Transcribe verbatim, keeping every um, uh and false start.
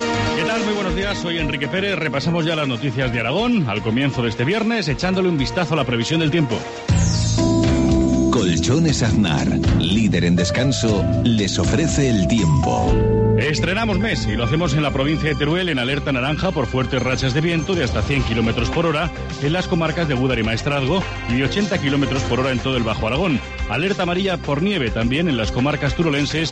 ¿Qué tal? Muy buenos días, soy Enrique Pérez. Repasamos ya las noticias de Aragón al comienzo de este viernes, echándole un vistazo a la previsión del tiempo. Colchones Aznar, líder en descanso, les ofrece el tiempo. Estrenamos mes y lo hacemos en la provincia de Teruel en alerta naranja por fuertes rachas de viento de hasta cien kilómetros por hora en las comarcas de Gúdar y Maestrazgo y de ochenta kilómetros por hora en todo el Bajo Aragón. Alerta amarilla por nieve también en las comarcas turolenses